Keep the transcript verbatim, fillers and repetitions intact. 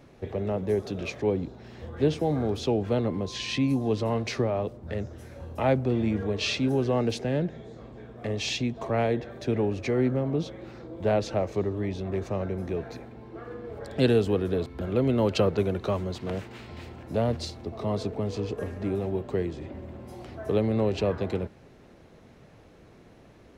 but not there to destroy you. This woman was so venomous. She was on trial, and I believe when she was on the stand and she cried to those jury members, that's half of the reason they found him guilty. It is what it is. And let me know what y'all think in the comments, man. That's the consequences of dealing with crazy. But let me know what y'all think in the